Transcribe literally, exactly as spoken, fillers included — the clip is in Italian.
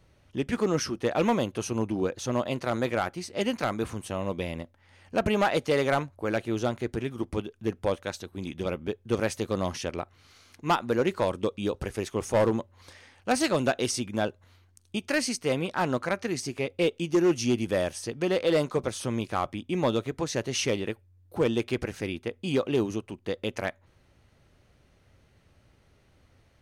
Le più conosciute al momento sono due, sono entrambe gratis ed entrambe funzionano bene. La prima è Telegram, quella che uso anche per il gruppo d- del podcast, quindi dovrebbe, dovreste conoscerla. Ma ve lo ricordo, io preferisco il forum. La seconda è Signal. I tre sistemi hanno caratteristiche e ideologie diverse, ve le elenco per sommi capi, in modo che possiate scegliere quelle che preferite. Io le uso tutte e tre.